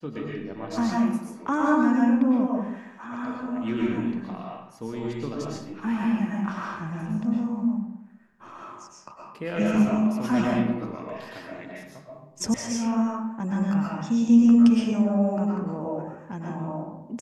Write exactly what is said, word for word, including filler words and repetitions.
人で山下さんとか、ああ、なるほど。あと、ユールとか、そういう人がしてる。はいはいはい。ああ、なるほど。ケーアール さんはそんなに音楽は聴かないですか？そう、私は、なんか、ヒーリング系の音楽を、あの、